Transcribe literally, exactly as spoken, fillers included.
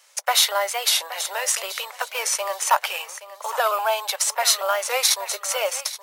Specialization has mostly been for piercing and sucking, although a range of specializations exist.